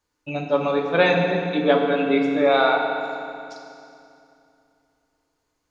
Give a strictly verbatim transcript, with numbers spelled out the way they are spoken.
un entorno diferente y aprendiste a,